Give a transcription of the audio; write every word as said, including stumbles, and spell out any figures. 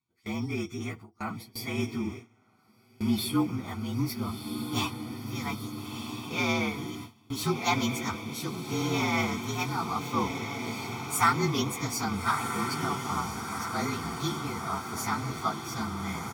planlagde det her program, så sagde du, mission er mennesker. Ja, det er rigtigt. Øh, mission er mennesker. Mission, det, det handler om at få samlet mennesker, som har et ønske om at sprede evangeliet og få samlet folk, som...